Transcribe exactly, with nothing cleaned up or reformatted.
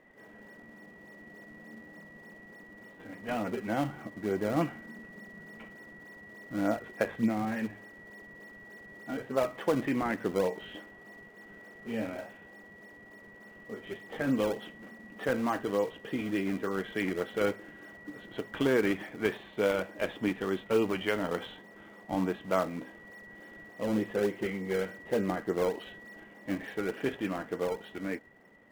Turn it down a bit now. I'll go down. Uh, that's S nine. And it's about twenty microvolts E M F, which is ten volts, ten microvolts P D into a receiver. So, so clearly this uh, S meter is over generous on this band, only taking uh, ten microvolts instead of fifty microvolts to make